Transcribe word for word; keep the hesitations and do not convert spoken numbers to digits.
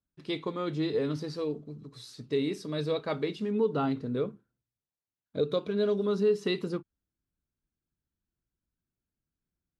Porque, como eu disse, eu não sei se eu citei isso, mas eu acabei de me mudar, entendeu? Eu tô aprendendo algumas receitas. Eu...